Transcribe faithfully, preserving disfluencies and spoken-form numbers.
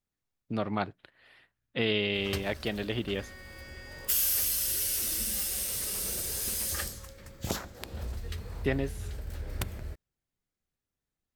normal. Eh, ¿a quién elegirías? ¿Tienes